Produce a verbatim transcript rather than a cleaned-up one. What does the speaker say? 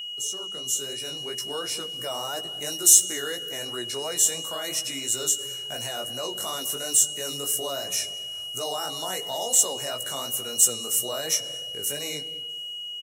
Circumcision, which worship God in the Spirit and rejoice in Christ Jesus and have no confidence in the flesh. Though I might also have confidence in the flesh, if any